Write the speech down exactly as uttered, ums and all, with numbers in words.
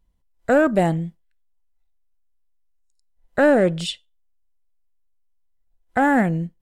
urban, urge, earn.